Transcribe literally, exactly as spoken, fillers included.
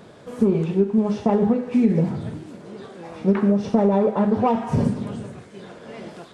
Je veux que mon cheval recule. Je veux que mon cheval aille à droite.